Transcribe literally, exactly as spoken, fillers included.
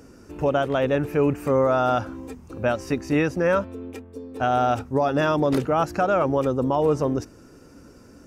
Port Adelaide Enfield for uh, about six years now. Uh, right now I'm on the grass cutter. I'm one of the mowers on the